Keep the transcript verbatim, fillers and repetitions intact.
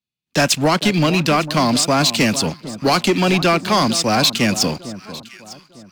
That's rocketmoney dot com slash cancel. rocketmoney dot com slash cancel.